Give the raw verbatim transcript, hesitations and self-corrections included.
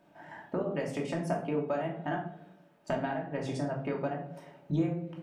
तो रेस्ट्रिक्शन सबके ऊपर है है ना, समझ में आ रहा है, रेस्ट्रिक्शन सबके ऊपर है। ये